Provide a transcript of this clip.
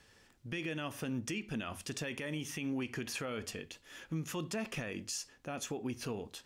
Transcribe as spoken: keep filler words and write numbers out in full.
Big enough and deep enough to take anything we could throw at it. And for decades, that's what we thought.